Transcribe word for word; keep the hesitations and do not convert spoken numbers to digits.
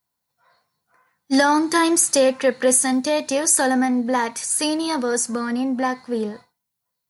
Longtime State Representative Solomon Blatt, Senior was born in Blackville.